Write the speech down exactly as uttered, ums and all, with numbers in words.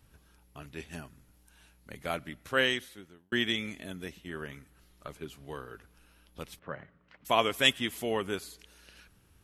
unto him. May God be praised through the reading and the hearing of his word. Let's pray. Father, thank you for this